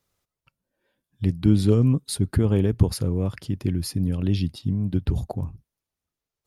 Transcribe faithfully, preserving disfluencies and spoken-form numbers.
Les deux hommes se querellaient pour savoir qui était le seigneur légitime de Tourcoing.